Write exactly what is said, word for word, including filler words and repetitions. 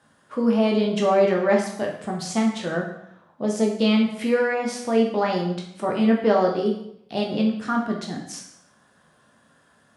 who had enjoyed a respite from censure, was again furiously blamed for inability and incompetence.